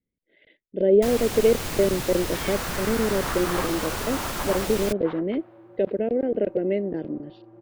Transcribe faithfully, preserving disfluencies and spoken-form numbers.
Reial Decret cent trenta-set barra mil nou-cents noranta-tres del dinou de gener que aprova el Reglament d'Armes.